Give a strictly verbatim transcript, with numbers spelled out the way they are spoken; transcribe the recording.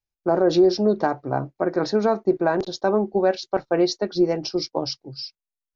La regió és notable perquè els seus altiplans estaven coberts per feréstecs i densos boscos.